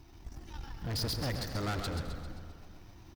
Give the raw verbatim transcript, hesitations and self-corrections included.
I suspect the latter.